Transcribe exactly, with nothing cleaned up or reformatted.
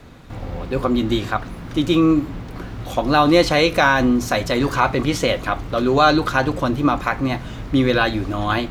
ด้วยความยินดีครับจริงๆของเราเนี่ยใช้การใส่ใจลูกค้าเป็นพิเศษครับเรารู้ว่าลูกค้าทุกคนที่มาพักเนี่ยมีเวลาอยู่น้อย